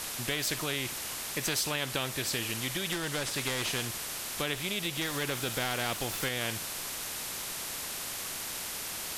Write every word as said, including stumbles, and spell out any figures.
Basically, it's a slam dunk decision. You do your investigation, but if you need to get rid of the bad Apple fan,